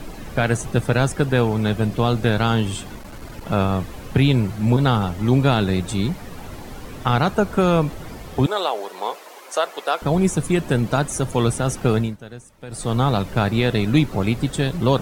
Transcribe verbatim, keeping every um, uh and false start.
care să te ferească de un eventual deranj uh, prin mâna lungă a legii, arată că, până la urmă, s-ar putea ca unii să fie tentați să folosească în interes personal al carierei lui politice, lor